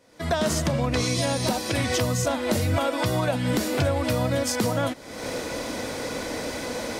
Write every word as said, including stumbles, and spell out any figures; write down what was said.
Estás como niña caprichosa e inmadura, reuniones con amigos.